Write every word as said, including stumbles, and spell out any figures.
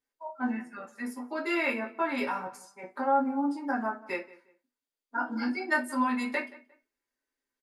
そうなんですよ。で、そこでやっぱり、あ、私根っから日本人だなって、な馴染んだつもりでいたけ